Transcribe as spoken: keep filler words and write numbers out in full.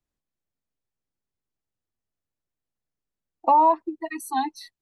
Oh, que interessante.